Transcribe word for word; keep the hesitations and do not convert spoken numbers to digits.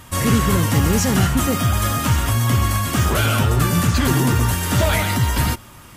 クリフなんて目じゃないぜ。